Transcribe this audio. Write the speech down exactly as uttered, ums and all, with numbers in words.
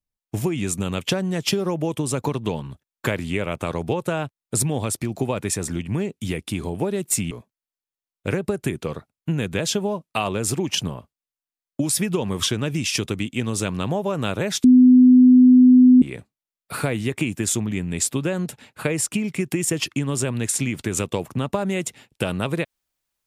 Виїзд на навчання чи роботу за кордон, кар'єра та робота, змога спілкуватися з людьми, які говорять цією. Репетитор. Недешево, але зручно. Усвідомивши, навіщо тобі іноземна мова, нарешті. Хай який ти сумлінний студент, хай скільки тисяч іноземних слів ти затовк на пам'ять, та навряд